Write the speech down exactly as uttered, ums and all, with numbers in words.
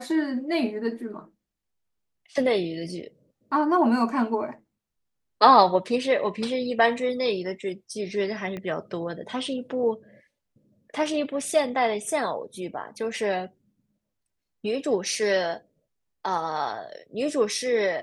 是内娱的剧吗？是内娱的剧。啊，那我没有看过哎。哦，我平时我平时一般追内娱的剧剧追的还是比较多的。它是一部，它是一部现代的现偶剧吧，就是女主是，呃，女主是